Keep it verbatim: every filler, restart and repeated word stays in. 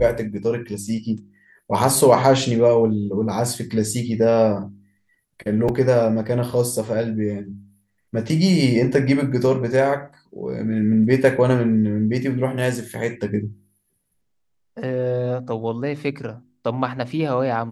بعت الجيتار الكلاسيكي وحاسه وحشني بقى، وال- والعزف الكلاسيكي ده كان له كده مكانة خاصة في قلبي يعني. ما تيجي انت تجيب الجيتار بتاعك ومن من بيتك وانا من من بيتي، ونروح نعزف في حتة كده. آه طب والله فكرة، طب ما احنا فيها اهو يا عم.